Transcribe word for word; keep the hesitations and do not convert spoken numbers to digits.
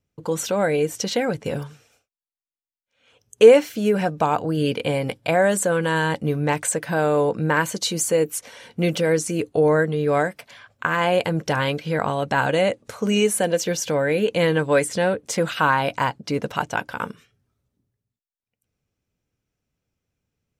local stories to share with you. If you have bought weed in Arizona, New Mexico, Massachusetts, New Jersey, or New York, I am dying to hear all about it. Please send us your story in a voice note to hi at do the pot dot com.